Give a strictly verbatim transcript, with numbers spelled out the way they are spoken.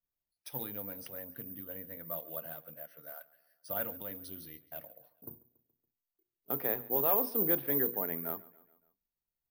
totally no man's land, couldn't do anything about what happened after that. So I don't blame Zuzi at all. Okay, well, that was some good finger pointing, though.